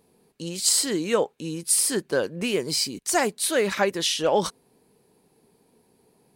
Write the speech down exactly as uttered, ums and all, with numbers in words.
一次又一次的练习，在最嗨的时候